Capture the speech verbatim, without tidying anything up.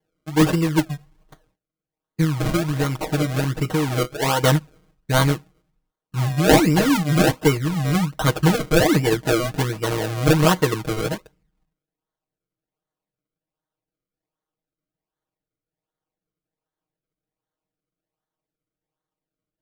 Başımızda şimdi diyeceğim kırılacağım kötü olacak o adam. Yani bu ne ne yapalım? Bu katmanı falan mı gerekiyor temizleme yani? Ben ne yapalım tabii olarak?